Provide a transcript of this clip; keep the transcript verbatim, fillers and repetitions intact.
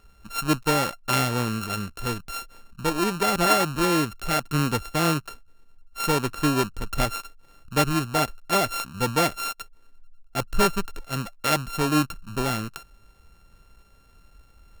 Flipper Islands and Capes, but we've got our brave captain to thank, so the crew would protest, but he's bought us the best, a perfect and absolute blank.